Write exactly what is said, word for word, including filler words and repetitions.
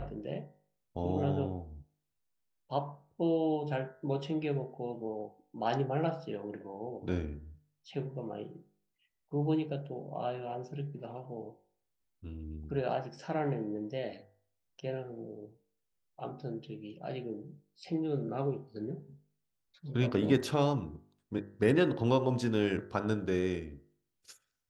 같은데. 그래서 밥도 잘 뭐 챙겨 먹고 뭐 많이 말랐어요. 그리고 네. 체구가 많이. 그거 보니까 또 아유 안쓰럽기도 하고. 음. 그래 아직 살아냈는데 걔는 아무튼 저기 아직은 생존은 하고 있거든요. 그러니까 이게 참 매, 매년 건강검진을 받는데